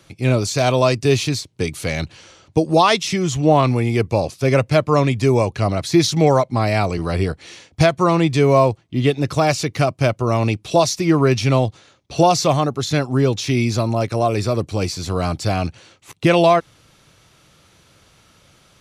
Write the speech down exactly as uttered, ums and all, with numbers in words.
You know, the satellite dishes, big fan. But why choose one when you get both? They got a pepperoni duo coming up. See, this is more up my alley right here. Pepperoni duo, you're getting the classic cup pepperoni, plus the original, plus one hundred percent real cheese, unlike a lot of these other places around town. Get a large...